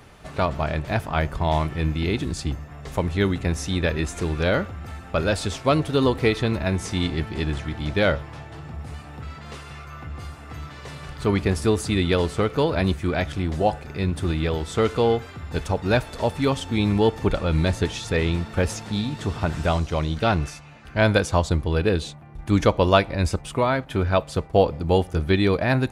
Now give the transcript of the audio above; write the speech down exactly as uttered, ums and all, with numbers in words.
out by an F icon in the agency. From here we can see that it's still there, but let's just run to the location and see if it is really there. So we can still see the yellow circle, and if you actually walk into the yellow circle, the top left of your screen will put up a message saying press E to hunt down Johnny Guns. And that's how simple it is. Do drop a like and subscribe to help support both the video and the